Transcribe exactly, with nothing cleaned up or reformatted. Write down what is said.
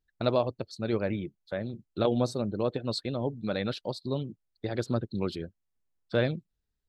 انا بقى احطك في سيناريو غريب، فاهم؟ لو مثلا دلوقتي احنا صحينا اهو ما لقيناش اصلا في حاجه اسمها تكنولوجيا، فاهم؟